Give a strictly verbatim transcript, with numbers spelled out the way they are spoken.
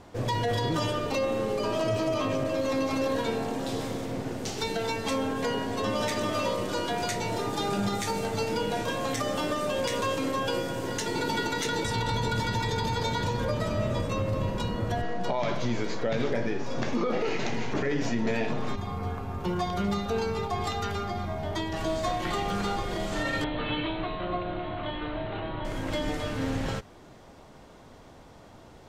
Oh, Jesus Christ, look at this. Crazy, man.